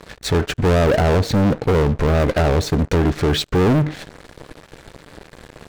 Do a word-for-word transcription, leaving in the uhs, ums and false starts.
Search Broad Allison or Broad Allison thirty-first Spring.